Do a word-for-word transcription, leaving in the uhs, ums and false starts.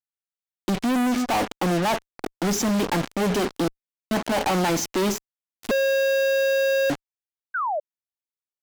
If you missed out on a lot recently unfolded in Singapore online space,